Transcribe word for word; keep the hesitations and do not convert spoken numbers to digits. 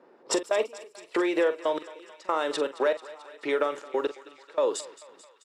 Since nineteen sixty-three, there have been only eight times when red appeared on Florida's east coast.